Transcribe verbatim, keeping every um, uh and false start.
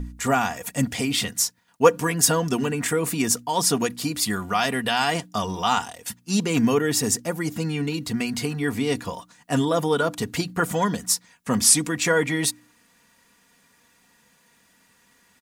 drive, and patience. What brings home the winning trophy is also what keeps your ride or die alive. eBay Motors has everything you need to maintain your vehicle and level it up to peak performance, from superchargers